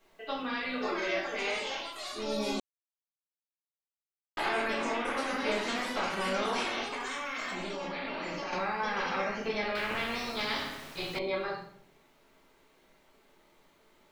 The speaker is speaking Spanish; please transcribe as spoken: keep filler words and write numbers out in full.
Tomar y lo volveré a hacer. Y a lo mejor cuando fui al semáforo, digo, bueno, estaba, ahora sí que ya no era una niña, y tenía más